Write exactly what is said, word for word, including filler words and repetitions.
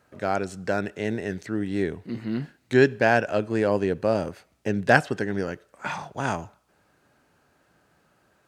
God has done in and through you. Mm-hmm. Good, bad, ugly, all the above. And that's what they're going to be like, oh, wow.